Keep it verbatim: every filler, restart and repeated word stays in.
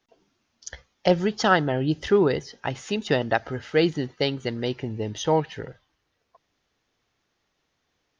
Every time I read through it, I seem to end up rephrasing things and making them shorter.